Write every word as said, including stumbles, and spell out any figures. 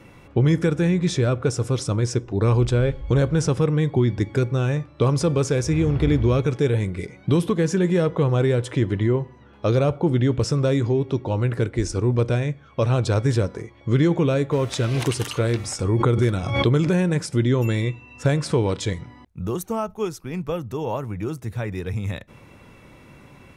उम्मीद करते हैं कि शिहाब का सफर समय से पूरा हो जाए, उन्हें अपने सफर में कोई दिक्कत ना आए। तो हम सब बस ऐसे ही उनके लिए दुआ करते रहेंगे। दोस्तों, कैसी लगी आपको हमारी आज की वीडियो? अगर आपको वीडियो पसंद आई हो तो कमेंट करके जरूर बताएं, और हाँ, जाते जाते वीडियो को लाइक और चैनल को सब्सक्राइब जरूर कर देना। तो मिलते हैं नेक्स्ट वीडियो में। Thanks for watching. दोस्तों, आपको स्क्रीन पर दो और वीडियोस दिखाई दे रही हैं।